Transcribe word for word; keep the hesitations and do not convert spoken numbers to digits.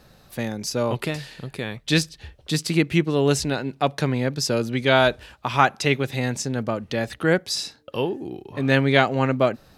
fan. So okay, okay. Just just to get people to listen to upcoming episodes, we got a hot take with Hanson about death grips. Oh, and then we got one about